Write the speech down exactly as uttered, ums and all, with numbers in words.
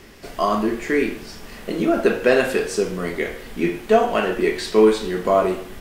on their trees. And you want the benefits of moringa. You don't want to be exposing your body